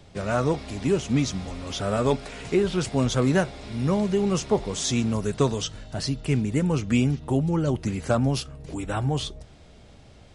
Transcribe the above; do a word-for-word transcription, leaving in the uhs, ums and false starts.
Ganado que Dios mismo nos ha dado es responsabilidad no de unos pocos, sino de todos. Así que miremos bien cómo la utilizamos, cuidamos